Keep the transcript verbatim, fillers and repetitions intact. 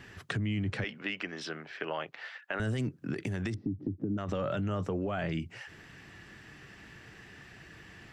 communicate veganism, if you like. And I think that, you know, this is just another another way